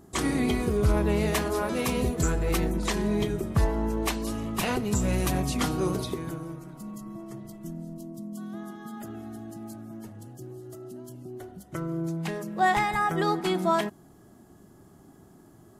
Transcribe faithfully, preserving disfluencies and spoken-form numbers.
To you, running, running, running to you. Anywhere that you go to. When I'm looking for